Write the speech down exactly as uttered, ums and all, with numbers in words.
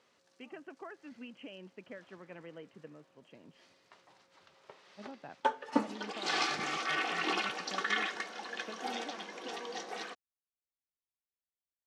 Because, of course, as we change, the character we're going to relate to the most will change. I love that. I hadn't even thought about that.